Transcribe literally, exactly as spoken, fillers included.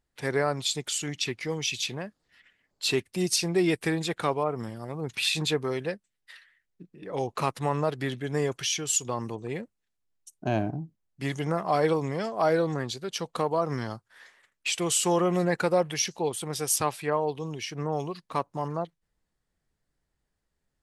tereyağının içindeki suyu çekiyormuş içine. Çektiği için de yeterince kabarmıyor, anladın mı? Pişince böyle e, o katmanlar birbirine yapışıyor sudan dolayı. E, Birbirinden ayrılmıyor. Ayrılmayınca da çok kabarmıyor. İşte o su oranı ne kadar düşük olsa, mesela saf yağ olduğunu düşün, ne olur? Katmanlar